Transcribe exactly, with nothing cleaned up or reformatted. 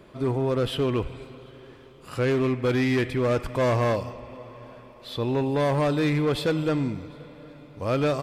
عبده ورسوله خير البرية وأتقاها صلى الله عليه وسلم وعلى